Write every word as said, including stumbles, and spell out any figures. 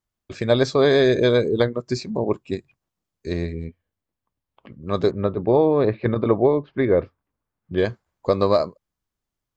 Al final eso es el, el agnosticismo, porque eh, no te, no te puedo, es que no te lo puedo explicar, ¿ya? Cuando va,